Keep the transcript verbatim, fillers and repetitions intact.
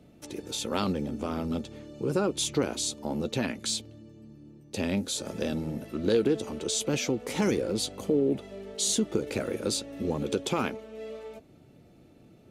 the surrounding environment without stress on the tanks. Tanks are then loaded onto special carriers called supercarriers, one at a time.